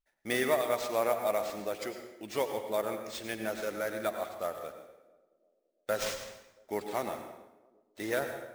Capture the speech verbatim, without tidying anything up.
Meyvə ağacları arasındakı uca otların içini nəzərləri ilə axtardı. Bəs qurd hanı? deyə